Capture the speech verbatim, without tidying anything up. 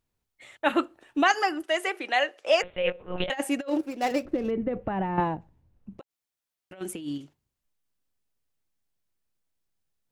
Más me gustó ese final. Ese hubiera sido un final excelente para... para Ron, sí.